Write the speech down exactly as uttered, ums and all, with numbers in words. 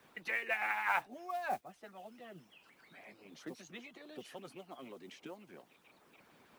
Tille! Ruhe! Was denn, warum denn? Nee, den Schwitzt es nicht, Tille? Dort vorne ist noch ein Angler, den stören wir.